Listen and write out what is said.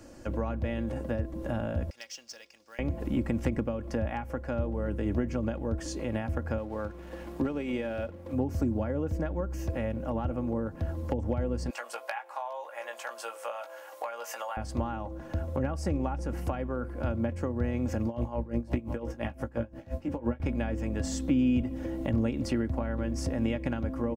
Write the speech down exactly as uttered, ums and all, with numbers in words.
The broadband that uh, connections that it can bring. You can think about uh, Africa, where the original networks in Africa were really uh, mostly wireless networks, and a lot of them were both wireless in terms of backhaul and in terms of uh, wireless in the last mile. We're now seeing lots of fiber uh, metro rings and long-haul rings being built in Africa. People recognizing the speed and latency requirements and the economic growth